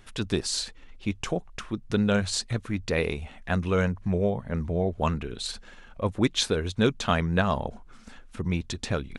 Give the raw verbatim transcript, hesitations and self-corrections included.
After this, he talked with the nurse every day and learned more and more wonders, of which there is no time now for me to tell you.